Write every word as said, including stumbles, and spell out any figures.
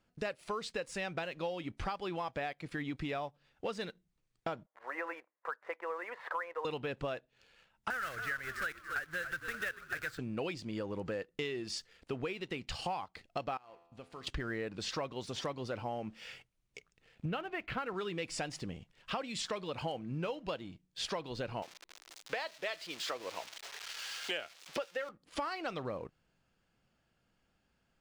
that first, that Sam Bennett goal, you probably want back if you're U P L. It wasn't uh, really particularly, you screened a little bit, but I don't know, Jeremy. It's like uh, the, the thing that I guess annoys me a little bit is the way that they talk about the first period, the struggles, the struggles at home. None of it kind of really makes sense to me. How do you struggle at home? Nobody struggles at home. Bad, bad teams struggle at home. Yeah. But they're fine on the road.